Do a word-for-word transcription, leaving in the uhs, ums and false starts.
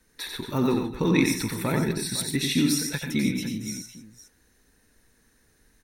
to allow police to find suspicious activities.